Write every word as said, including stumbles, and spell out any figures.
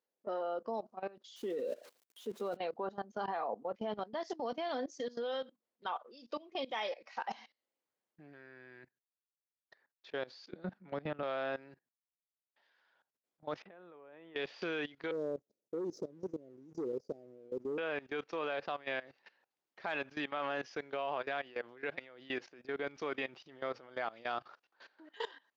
呃，跟我朋友去去坐那个过山车，还有摩天轮。但是摩天轮其实老一冬天家也开。嗯，确实，摩天轮，摩天轮也是一个我以前不怎么理解的项目。我觉得你就坐在上面，看着自己慢慢升高，好像也不是很有意思，就跟坐电梯没有什么两样。